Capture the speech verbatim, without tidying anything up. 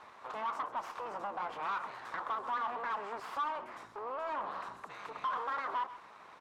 E essa pesquisa do I B G E apontou a remargem só no Paranaguá